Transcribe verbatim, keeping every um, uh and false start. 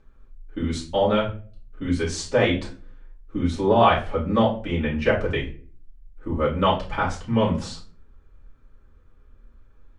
whose honour, whose estate, whose life had not been in jeopardy, who had not passed months